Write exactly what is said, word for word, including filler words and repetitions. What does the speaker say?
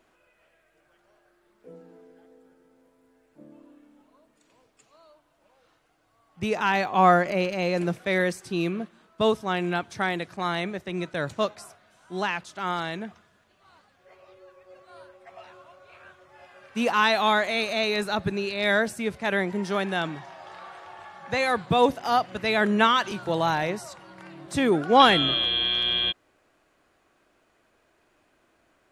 The I R A A and the Ferris team both lining up trying to climb if they can get their hooks latched on. The I R A A is up in the air. See if Kettering can join them. They are both up, but they are not equalized. Two, one.